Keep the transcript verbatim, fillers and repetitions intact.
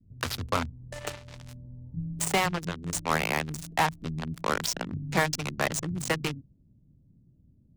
Sam was on this morning. I was asking him for some parenting advice, and he said he